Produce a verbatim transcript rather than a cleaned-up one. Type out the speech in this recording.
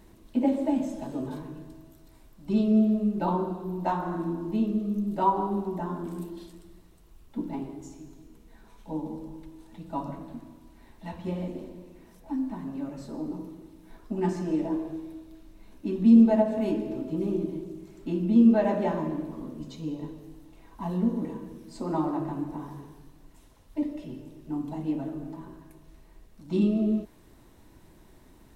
Ed è festa domani. Din don dan, din don dan. Tu pensi, oh, ricordo, la pieve, quant'anni ora sono? Una sera, il bimbo era freddo di neve, il bimbo era bianco di cera. Allora suonò la campana, perché non pareva lontana. Din